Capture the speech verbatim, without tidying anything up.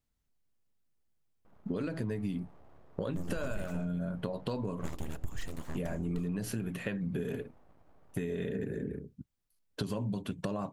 بقول لك يا ناجي، هو انت تعتبر يعني من الناس اللي بتحب ت- تظبط الطلعة